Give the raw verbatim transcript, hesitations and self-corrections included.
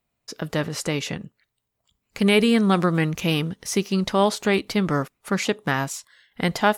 of devastation. Canadian lumbermen came seeking tall straight timber for shipmasts and tough